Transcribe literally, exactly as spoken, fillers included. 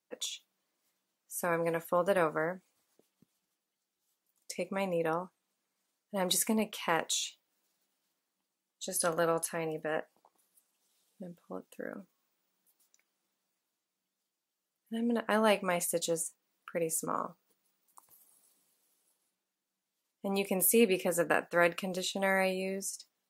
stitch. So I'm going to fold it over, take my needle, and I'm just going to catch just a little tiny bit and pull it through. And I'm gonna, I like my stitches pretty small. And you can see because of that thread conditioner I used,